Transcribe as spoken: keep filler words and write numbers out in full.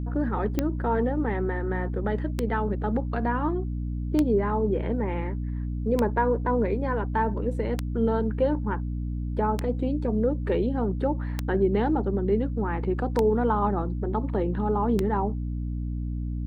cứ hỏi trước coi nếu mà mà mà tụi bay thích đi đâu thì tao book ở đó, chứ gì đâu, dễ mà. Nhưng mà tao tao nghĩ nha là tao vẫn sẽ lên kế hoạch cho cái chuyến trong nước kỹ hơn chút, tại vì nếu mà tụi mình đi nước ngoài thì có tour nó lo rồi, mình đóng tiền thôi, lo gì nữa đâu.